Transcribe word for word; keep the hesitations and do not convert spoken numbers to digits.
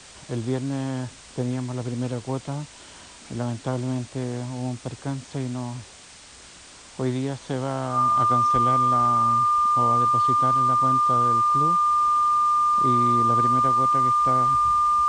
El viernes teníamos la primera cuota, lamentablemente hubo un percance y no. Hoy día se va a cancelar la, o a depositar en la cuenta del club, y la primera cuota que está